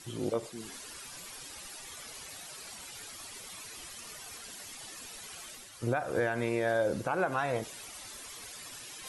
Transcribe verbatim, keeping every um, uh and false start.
جلاتي لا يعني بتعلق معايا يعني